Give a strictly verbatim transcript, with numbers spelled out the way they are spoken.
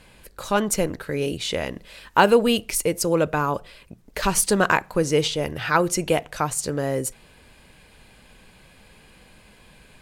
content creation. Other weeks, it's all about customer acquisition, how to get customers.